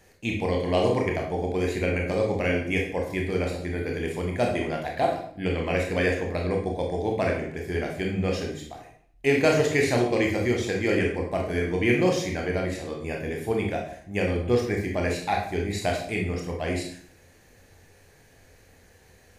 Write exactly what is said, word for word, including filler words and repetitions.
Y por otro lado, porque tampoco puedes ir al mercado a comprar el diez por ciento de las acciones de Telefónica de una tacada. Lo normal es que vayas comprándolo poco a poco para que el precio de la acción no se dispare. El caso es que esa autorización se dio ayer por parte del gobierno sin haber avisado ni a Telefónica ni a los dos principales accionistas en nuestro país